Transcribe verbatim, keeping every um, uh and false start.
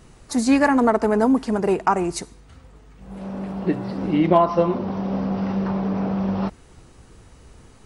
ശുചീകരണം നടത്തുമെന്നും മുഖ്യമന്ത്രി അറിയിച്ചു. ഈ മാസം